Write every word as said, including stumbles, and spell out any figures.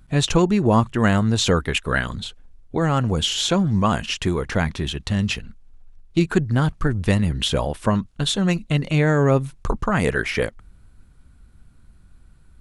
As Toby walked around the circus grounds, whereon was so much to attract his attention, he could not prevent himself from assuming an air of proprietorship.